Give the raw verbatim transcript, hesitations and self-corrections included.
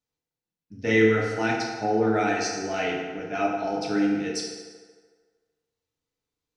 They reflect polarized light without altering its